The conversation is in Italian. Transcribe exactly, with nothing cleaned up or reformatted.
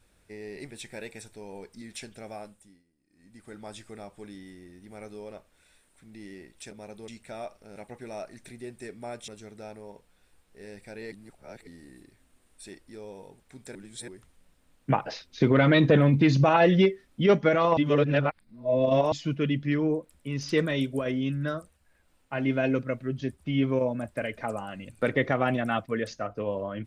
E invece Careca è stato il centravanti di quel magico Napoli di Maradona. Quindi c'era Maradona, Gica, era proprio la- il tridente magico Giordano e Careca. Quindi, sì, io punterei giusto a lui. Ma s- sicuramente non ti sbagli. Io però ti volevo dire, ho vissuto di più insieme a Higuain a livello proprio oggettivo metterei Cavani, perché Cavani a Napoli è stato